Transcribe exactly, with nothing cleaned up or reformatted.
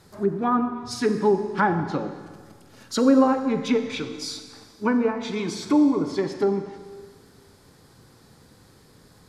with one simple hand tool. So we're like the Egyptians. When we actually install the system,